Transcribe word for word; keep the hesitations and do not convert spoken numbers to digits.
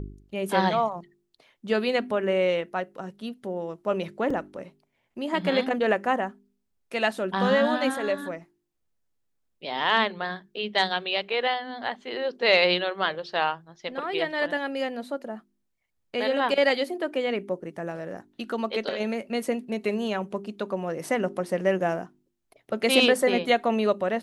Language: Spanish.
Y ella dice, Ay, no, yo vine por le- pa- aquí por, por mi escuela, pues. Mi hija que le ujú. cambió la cara, que la soltó de una y se le Ah, fue. mi alma. Y tan amiga que eran así de ustedes y normal, o sea, no sé por No, qué ella ella no se era pone tan así. amiga de nosotras. Ella lo que ¿Verdad? era, yo siento que ella era hipócrita, la verdad. Y como que Esto, también me, me sen- me tenía un poquito como de celos por ser delgada. Porque siempre sí, se sí. metía conmigo por eso.